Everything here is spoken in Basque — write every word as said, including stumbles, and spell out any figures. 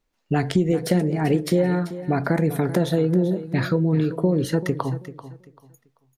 Lankidetzan aritzea bakarrik falta zaigu hegemoniko izateko.